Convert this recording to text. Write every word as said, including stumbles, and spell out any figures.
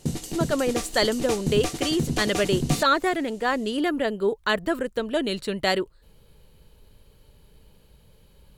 క్రియాత్మకమైన స్థలంలో ఉండే క్రీజ్ అనబడే సాధారణంగా నీలం రంగు అర్ధవృత్తంలో నిల్చుంటారు.